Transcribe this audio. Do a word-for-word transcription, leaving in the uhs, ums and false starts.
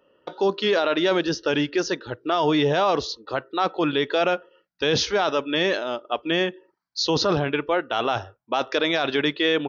आपको कि अररिया में जिस तरीके से घटना हुई है और उस घटना को लेकर तेजस्वी यादव ने अपने सोशल हैंडल पर डाला है। बात करेंगे आरजेडी के